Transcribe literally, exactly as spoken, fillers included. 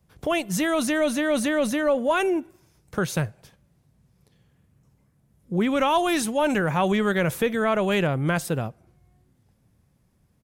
zero point zero zero zero zero zero one percent. We would always wonder how we were going to figure out a way to mess it up.